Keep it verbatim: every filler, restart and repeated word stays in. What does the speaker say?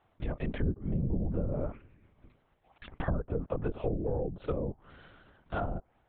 you know, intermingled uh, part of, of this whole world. So uh,